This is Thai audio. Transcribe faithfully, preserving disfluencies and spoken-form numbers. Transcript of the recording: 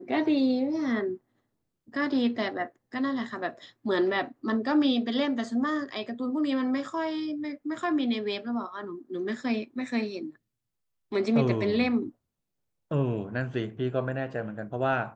ก็ดีพี่อ่านก็ดีแต่แบบก็นั่นแหละค่ะแบบเหมือนแบบมันก็มีเป็นเล่มแต่ส่วนมากไอ้การ์ตูนพวกนี้มันไม่ค่อยไม่ไม่ค่อยมีในเว็บหรือเปล่าคะหนูหนูไม่เคยไม่เคยเห็นอะเหมือนจะเอมีแต่เป็นเล่มอเออนั่นสิพี่ก็ไม่แน่ใจเหมือนกันเพราะว่า